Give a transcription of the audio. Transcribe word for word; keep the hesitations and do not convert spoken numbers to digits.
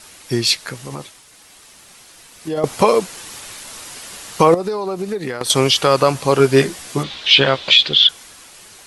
Değişik kafalar. Ya pa parodi olabilir ya. Sonuçta adam parodi bu şey yapmıştır.